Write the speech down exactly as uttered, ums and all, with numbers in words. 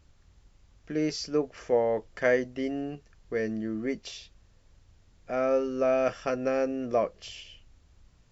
please look for Kadyn when you reach Alaunia Lodge